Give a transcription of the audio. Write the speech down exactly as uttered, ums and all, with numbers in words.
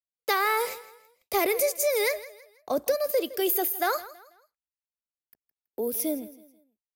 나 다른 주주는 어떤 옷을 입고 있었어? 옷은